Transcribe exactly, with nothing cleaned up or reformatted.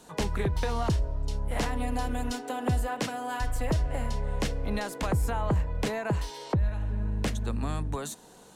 укрепила. Я ни на минуту не забыла о тебе. Меня спасала вера, что мы больше